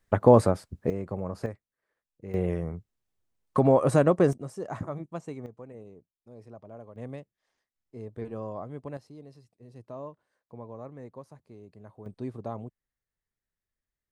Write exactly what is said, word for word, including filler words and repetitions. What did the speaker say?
Las cosas, eh, como no sé. eh, como, o sea, no, pens- no sé, a mí pasa que me pone, no voy a decir la palabra con M, eh, pero a mí me pone así en ese, en ese estado, como acordarme de cosas que, que en la juventud disfrutaba mucho.